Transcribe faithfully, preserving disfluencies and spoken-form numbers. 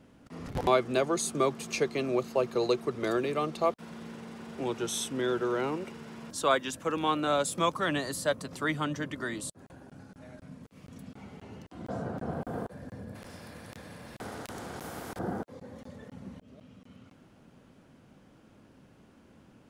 I've never smoked chicken with like a liquid marinade on top. We'll just smear it around. So I just put them on the smoker and it is set to three hundred degrees.